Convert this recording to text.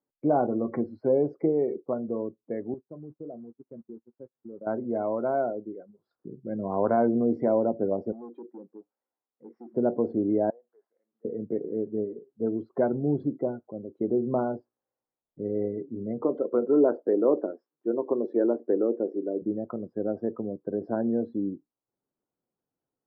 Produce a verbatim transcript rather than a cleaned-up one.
Claro, lo que sucede es que cuando te gusta mucho la música empiezas a explorar y ahora, digamos, que, bueno, ahora uno dice ahora, pero hace mucho tiempo existe la posibilidad de, empe- eh, de- de buscar música cuando quieres más. Eh, y me he encontrado, por ejemplo, las pelotas. Yo no conocía las pelotas y las vine a conocer hace como tres años y